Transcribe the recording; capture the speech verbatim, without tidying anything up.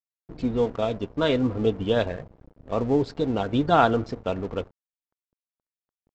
चीज़ों का जितना इल्म हमें दिया है और वो उसके नादीदा आलम से ताल्लुक़ रखता है।